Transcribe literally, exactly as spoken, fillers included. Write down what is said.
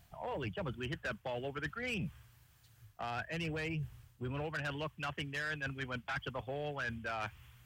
Holy jumpers, we hit that ball over the green. Uh, anyway, we went over and had a look, nothing there, and then we went back to the hole, and uh,